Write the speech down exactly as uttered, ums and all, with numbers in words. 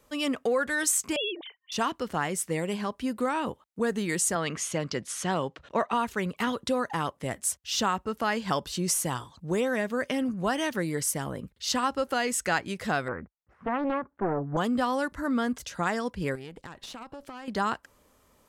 million orders state. Shopify's there to help you grow. Whether you're selling scented soap or offering outdoor outfits, Shopify helps you sell. Wherever and whatever you're selling, Shopify's got you covered. Sign up for a one dollar per month trial period at shopify dot com.